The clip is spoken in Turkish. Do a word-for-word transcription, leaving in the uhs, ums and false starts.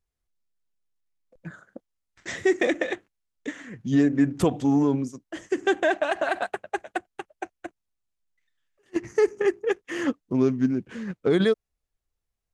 Yeni bir topluluğumuzun. Olabilir. Öyle